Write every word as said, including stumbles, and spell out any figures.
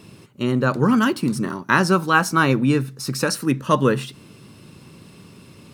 And uh, we're on iTunes now. As of last night, we have successfully published